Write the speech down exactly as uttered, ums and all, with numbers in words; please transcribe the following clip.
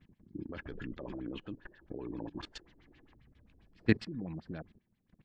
başka türlü davranıyorsun. O uygun olmaz. Sessiz mi olması lazım?